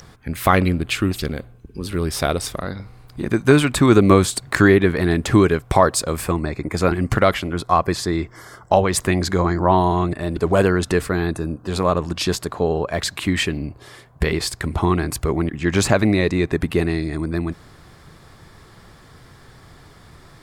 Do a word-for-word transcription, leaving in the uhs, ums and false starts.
and finding the truth in it was really satisfying. Yeah, th- those are two of the most creative and intuitive parts of filmmaking, because in production there's obviously always things going wrong and the weather is different and there's a lot of logistical execution based components. But when you're just having the idea at the beginning and when then when